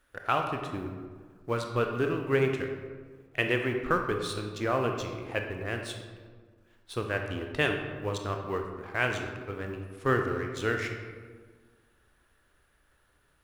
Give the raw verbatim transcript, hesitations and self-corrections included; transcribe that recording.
Her altitude was but little greater, and every purpose of geology had been answered, so that the attempt was not worth the hazard of any further exertion.